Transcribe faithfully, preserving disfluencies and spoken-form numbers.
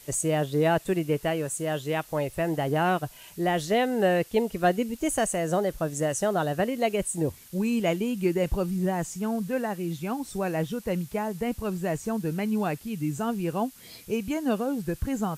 C H G A. Tous les détails au C H G A point F M. D'ailleurs, la GEM, euh, Kim, qui va débuter sa saison d'improvisation dans la vallée de la Gatineau. Oui, la Ligue d'improvisation de la région, soit la Joute amicale d'improvisation de Maniwaki et des environs, est bien heureuse de présenter